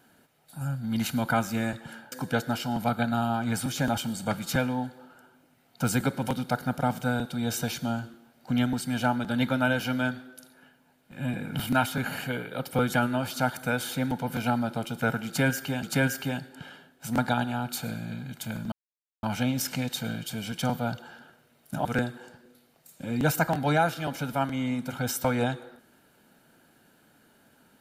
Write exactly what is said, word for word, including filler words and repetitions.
Mieliśmy okazję skupiać naszą uwagę na Jezusie, naszym Zbawicielu. To z Jego powodu tak naprawdę tu jesteśmy. Ku Niemu zmierzamy, do Niego należymy. W naszych odpowiedzialnościach też Jemu powierzamy to, czy te rodzicielskie, rodzicielskie zmagania, czy, czy małżeńskie, czy, czy życiowe. Dobry. Ja z taką bojaźnią przed Wami trochę stoję.